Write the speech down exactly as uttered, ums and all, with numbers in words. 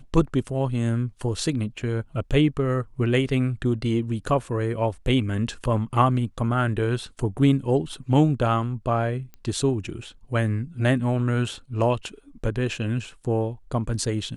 put before him for signature a paper relating to the recovery of payment from army commanders for green oats mown down by the soldiers when landowners lodged petitions for compensation.